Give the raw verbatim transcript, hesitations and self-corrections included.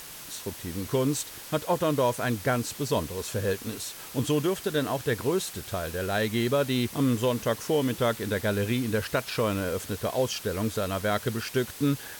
disruptiven Kunst hat Otterndorf ein ganz besonderes Verhältnis. Und so dürfte denn auch der größte Teil der Leihgeber die am Sonntagvormittag in der Galerie in der Stadtscheune eröffnete Ausstellung seiner Werke bestückten,